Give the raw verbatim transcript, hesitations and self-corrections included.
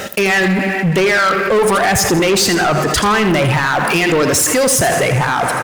and their overestimation of the time they have and or the skill set they have